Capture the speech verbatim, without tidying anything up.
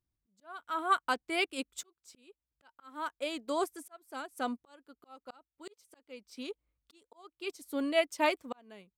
जँ अहाँ एतेक इच्छुक छी तँ अहाँ एहि दोस्तसभसँ सम्पर्क कऽ कऽ पूछि सकैत छी कि ओ किछु सुनने छथि वा नहि।